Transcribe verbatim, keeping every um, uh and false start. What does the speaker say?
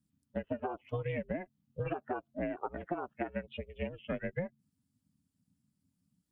Mesela Suriye'de, Irak'a e, Amerikan askerlerini çekeceğini söyledi.